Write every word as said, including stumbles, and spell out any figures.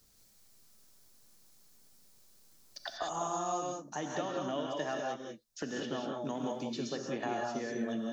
Uh, I don't know if they have like traditional normal beaches like we have here in like